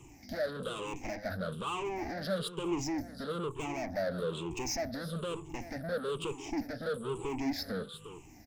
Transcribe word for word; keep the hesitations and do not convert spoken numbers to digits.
E aí, daí pra carnaval, e já estamos entrando no carnaval, minha gente. Essa dúvida é permanente aqui em Pernambuco, onde eu estou.